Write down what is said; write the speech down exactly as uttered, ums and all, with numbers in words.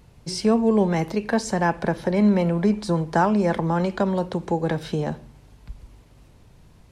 La edició volumètrica serà preferentment horitzontal i harmònica amb la topografia.